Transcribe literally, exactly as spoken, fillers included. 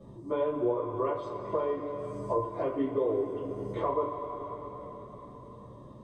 Man wore a breastplate of heavy gold, covered